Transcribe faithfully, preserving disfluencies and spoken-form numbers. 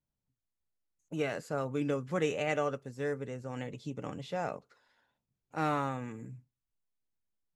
Yeah, so we know before they add all the preservatives on there to keep it on the shelf. Um,